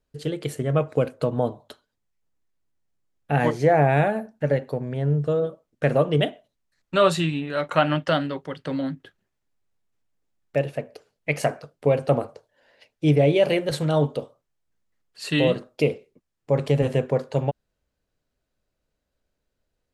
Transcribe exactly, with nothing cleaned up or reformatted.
de Chile que se llama Puerto Montt. Puer- Allá te recomiendo, perdón, dime. No, sí, acá anotando Puerto Montt. Perfecto, exacto, Puerto Montt. Y de ahí arriendas un auto. Sí, ¿Por qué? Porque desde Puerto Montt